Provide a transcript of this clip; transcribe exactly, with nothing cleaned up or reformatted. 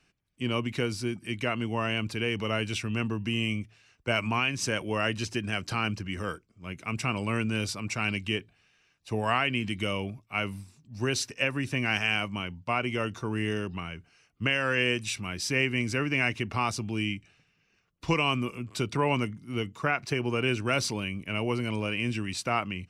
you know, because it, it got me where I am today. But I just remember being that mindset where I just didn't have time to be hurt. Like, I'm trying to learn this. I'm trying to get to where I need to go. I've risked everything I have, my bodyguard career, my marriage, my savings, everything I could possibly put on the, to throw on the, the crap table that is wrestling, and I wasn't going to let an injury stop me.